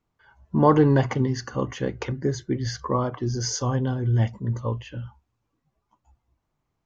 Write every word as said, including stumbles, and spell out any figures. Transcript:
Modern Macanese culture can best be described as a Sino-Latin culture.